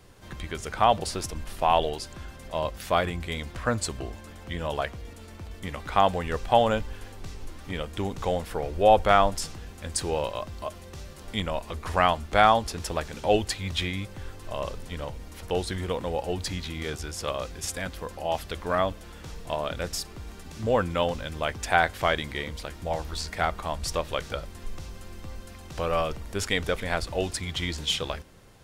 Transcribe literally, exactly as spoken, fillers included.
because the combo system follows a fighting game principle. You know, like, you know, comboing your opponent, you know, doing going for a wall bounce into a, a, a you know, a ground bounce into like an O T G. Uh, you know, for those of you who don't know what O T G is, it's, uh, it stands for off the ground, uh, and that's more known in like tag fighting games like Marvel versus. Capcom, stuff like that. But uh, this game definitely has O T Gs and shit like